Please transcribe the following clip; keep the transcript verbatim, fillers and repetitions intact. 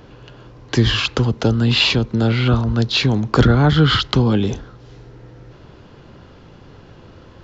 ты что-то насчет нажал на чем кражи что ли